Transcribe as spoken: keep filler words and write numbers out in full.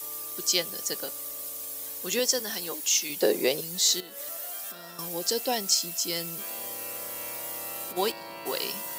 不见了。这个我觉得真的很有趣的原因是，嗯、呃，我这段期间我以为